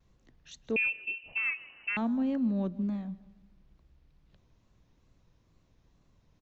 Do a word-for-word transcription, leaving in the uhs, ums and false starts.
Что самое модное?